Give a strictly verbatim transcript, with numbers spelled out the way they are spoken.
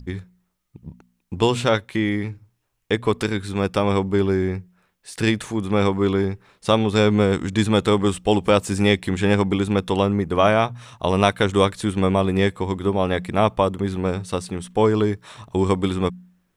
Bolšáky, ekotrh sme tam robili, street food sme robili, samozrejme vždy sme to robili v spolupráci s niekým, že nerobili sme to len my dvaja, ale na každú akciu sme mali niekoho, kto mal nejaký nápad, my sme sa s ním spojili a urobili sme